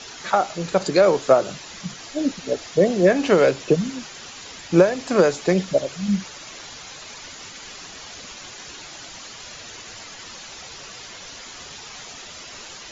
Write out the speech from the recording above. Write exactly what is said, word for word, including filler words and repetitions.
we'd have to go further. Interesting, interesting. Interesting.